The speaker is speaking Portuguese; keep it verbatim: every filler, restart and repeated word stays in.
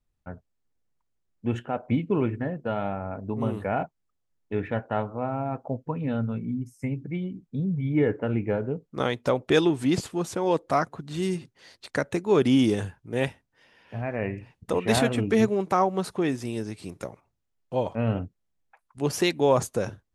dos capítulos, né, da, do Hum, mangá, eu já estava acompanhando e sempre em dia, tá ligado? não, então, pelo visto, você é um otaku de, de categoria, né? Cara, Então, deixa já eu te li. perguntar umas coisinhas aqui, então. Ó, Ah, você gosta